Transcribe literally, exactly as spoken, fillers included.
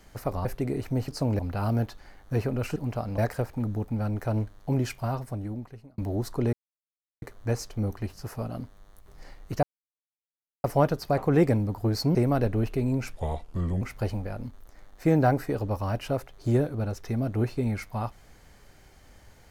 beschäftige ich mich zum damit, welche Unterstützung unter anderem Lehrkräften geboten werden kann, um die Sprache von Jugendlichen am Berufskolleg bestmöglich zu fördern. Ich darf heute zwei Kolleginnen begrüßen, die das Thema der durchgängigen Sprachbildung sprechen werden. Vielen Dank für Ihre Bereitschaft, hier über das Thema durchgängige Sprachbildung